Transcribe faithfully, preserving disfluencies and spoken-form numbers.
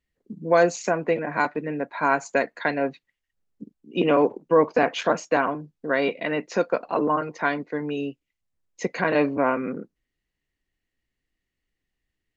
was something that happened in the past that kind of, you know, broke that trust down, right? And it took a, a long time for me to kind of um,